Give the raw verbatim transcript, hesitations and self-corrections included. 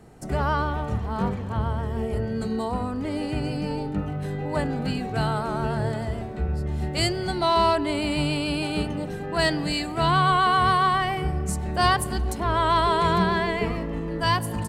Sky in the morning when we rise, in the morning when we rise, that's the time, that's the